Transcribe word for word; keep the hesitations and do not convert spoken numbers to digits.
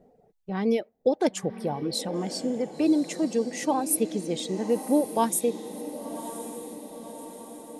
Yani, o da çok yanlış ama şimdi benim çocuğum şu an sekiz yaşında ve bu bahset